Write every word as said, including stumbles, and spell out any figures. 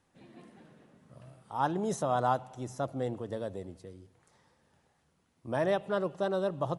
आलमी सवालात की सफ़ में इनको जगह देनी चाहिए। मैंने अपना नुक्ता नज़र बहुत